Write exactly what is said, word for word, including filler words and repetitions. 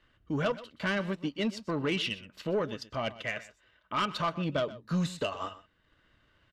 who helped kind of with the inspiration for this podcast. I'm talking about Gustav.